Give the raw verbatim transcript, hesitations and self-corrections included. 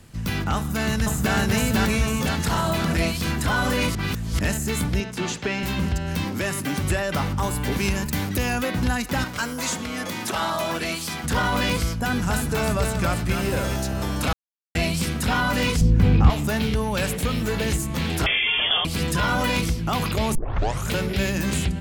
Auch wenn es daneben geht, trau dich, trau dich, es ist nie zu spät. Wer's nicht selber ausprobiert, der wird leichter angeschmiert. Trau dich, trau dich, dann hast du was kapiert. Trau dich, trau dich, auch wenn du erst fünf bist. Trau dich, trau dich, auch groß Wochen ist.